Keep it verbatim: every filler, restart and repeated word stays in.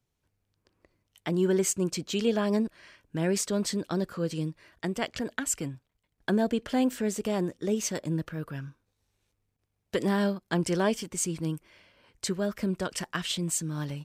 And you were listening to Julie Langan, Mary Staunton on accordion and Declan Askin, and they'll be playing for us again later in the programme. But now I'm delighted this evening to welcome Doctor Afshin Somali,